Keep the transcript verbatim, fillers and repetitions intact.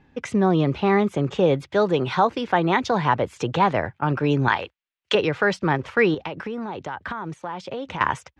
six million parents and kids building healthy financial habits together on Greenlight. Get your first month free at greenlight.com slash ACAST